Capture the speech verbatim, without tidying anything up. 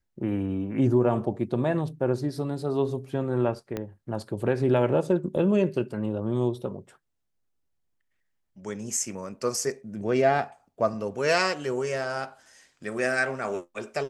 y, y dura un poquito menos, pero sí son esas dos opciones las que, las que ofrece y la verdad es, es muy entretenido, a mí me gusta mucho. Buenísimo. Entonces voy a, cuando pueda, le voy a, le voy a dar una vuelta